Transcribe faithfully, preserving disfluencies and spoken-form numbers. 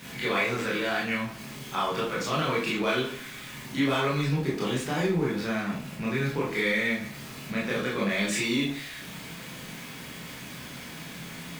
que vayas a hacerle daño a otra persona, güey, que igual iba a lo mismo que tú al estadio, güey, o sea, no tienes por qué meterte con él, sí.